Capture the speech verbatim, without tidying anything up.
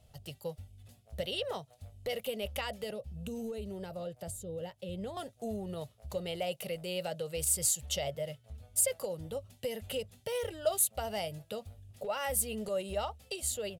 Primo, perché ne caddero due in una volta sola e non uno, come lei credeva dovesse succedere. Secondo, perché per lo spavento quasi ingoiò i suoi